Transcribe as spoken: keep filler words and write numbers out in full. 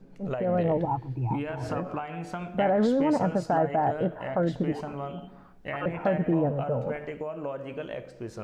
like feeling that. A lot with the we are supplying some but I really want to emphasize like that it's hard to be one. It's hard to be young adult. Arithmetic or logical expression.